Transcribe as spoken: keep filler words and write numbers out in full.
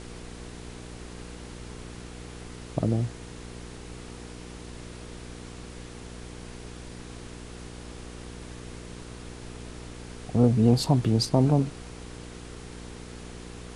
하나,我们已经上平三了。